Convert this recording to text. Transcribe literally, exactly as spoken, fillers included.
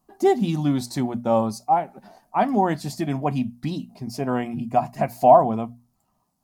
did he lose to with those? I, I'm more interested in what he beat, considering he got that far with them.